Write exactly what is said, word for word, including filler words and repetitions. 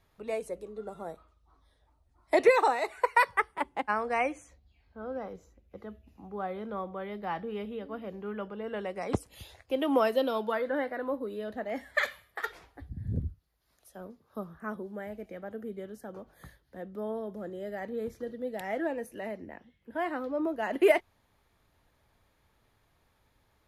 বুলি আহিছে কিন্তু নহয় এটোই হয় আও গাইস ও গাইস এটা বুৱাৰীয়ে নবুৱাৰীয়ে গা ধুই আহি আকৌ হেন্দুৰ লবলে ললে গাইস কিন্তু মই যে নবুৱাৰী নহয় কাৰণে মই হুইয়ে উঠা নাই চাও হাহু মায়ে কেতিয়াবাটো ভিডিওটো চাব ভাব ভনিয়ে গা ধুই আহিছিলে তুমি গায়ে ধুৱা নাছিলা হেন্দা হয় হাহু মা মই গা ধুই